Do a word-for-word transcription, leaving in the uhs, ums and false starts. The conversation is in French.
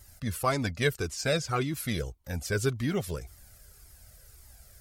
You find the gift that says how you feel and says it beautifully.